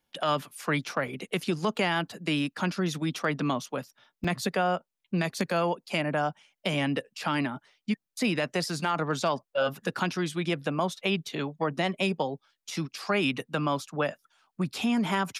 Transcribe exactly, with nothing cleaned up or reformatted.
of free trade. If you look at the countries we trade the most with, Mexico, Mexico, Canada, and China, you see that this is not a result of the countries we give the most aid to were then able to trade the most with. We can have